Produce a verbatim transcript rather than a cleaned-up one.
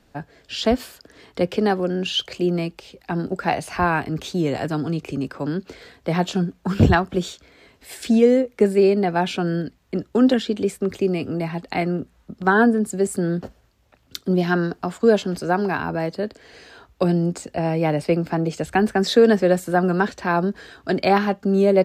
Chef der Kinderwunschklinik am U K S H in Kiel, also am Uniklinikum. Der hat schon unglaublich viel gesehen. Der war schon in unterschiedlichsten Kliniken. Der hat ein Wahnsinnswissen. Und wir haben auch früher schon zusammengearbeitet. Und äh, ja, deswegen fand ich das ganz, ganz schön, dass wir das zusammen gemacht haben. Und er hat mir